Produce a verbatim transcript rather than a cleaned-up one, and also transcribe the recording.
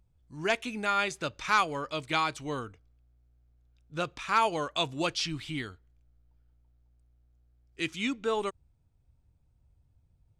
Recognize the power of God's word, the power of what you hear. If you build a